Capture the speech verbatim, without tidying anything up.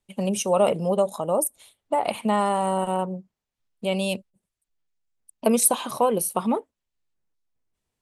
احنا نمشي وراء الموضة وخلاص. لا احنا يعني ده مش صح خالص، فاهمة؟